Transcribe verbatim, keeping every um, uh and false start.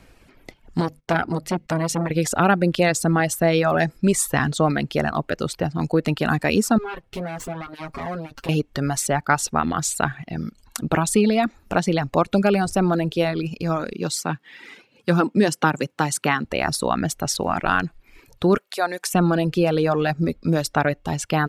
Mutta, mutta sitten on esimerkiksi arabinkielisessä maissa ei ole missään suomen kielen opetusta, ja se on kuitenkin aika iso markkina, sellainen, joka on nyt kehittymässä ja kasvamassa. Brasilia, Brasilian portugali on semmoinen kieli, jossa, johon myös tarvittaisiin kääntäjä Suomesta suoraan. Turkki on yksi semmoinen kieli, jolle my- myös tarvittaisiin